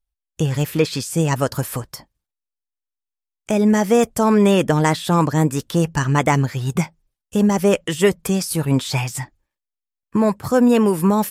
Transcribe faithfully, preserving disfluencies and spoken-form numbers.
et réfléchissez à votre faute. Elle m'avait emmenée dans la chambre indiquée par Madame Reed et m'avait jetée sur une chaise. Mon premier mouvement